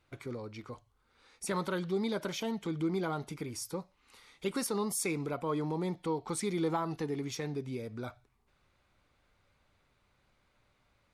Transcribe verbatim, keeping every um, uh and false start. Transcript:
archeologico. Siamo tra il duemilatrecento e il duemila avanti Cristo e questo non sembra poi un momento così rilevante delle vicende di Ebla.